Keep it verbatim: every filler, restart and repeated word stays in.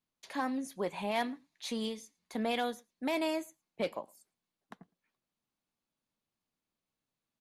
It comes with ham, cheese, tomatoes, mayonnaise, pickles.